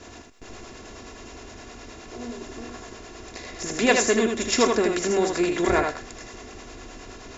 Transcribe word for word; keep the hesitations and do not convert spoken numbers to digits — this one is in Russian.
сбер салют ты чертова безмозга и дурак